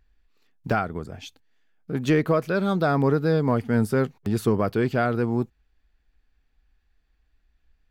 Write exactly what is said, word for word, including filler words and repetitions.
درگذشت. جی کاتلر هم در مورد مایک پنسر یه صحبتایی کرده بود